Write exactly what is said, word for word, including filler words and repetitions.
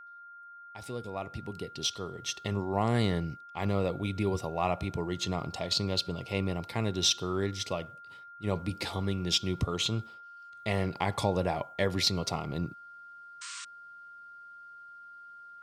I feel like a lot of people get discouraged. And Ryan, I know that we deal with a lot of people reaching out and texting us being like, hey man, I'm kind of discouraged, like, you know, becoming this new person. And I call it out every single time. And